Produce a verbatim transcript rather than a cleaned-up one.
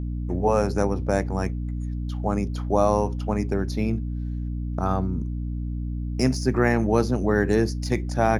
it was. That was back in like twenty twelve, twenty thirteen. Um, Instagram wasn't where it is. TikTok